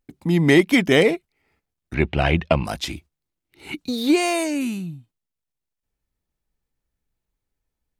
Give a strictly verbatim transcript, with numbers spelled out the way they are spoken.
Let me make it, eh? replied Ammachi. Yay!